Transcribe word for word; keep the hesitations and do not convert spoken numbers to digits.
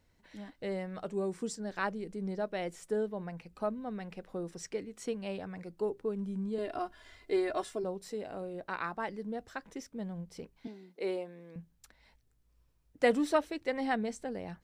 Ja. Øhm, og du har jo fuldstændig ret i, at det netop er et sted, hvor man kan komme, og man kan prøve forskellige ting af, og man kan gå på en linje, og øh, også få lov til at, øh, at arbejde lidt mere praktisk med nogle ting. Mm. Øhm, da du så fik denne her mesterlærer,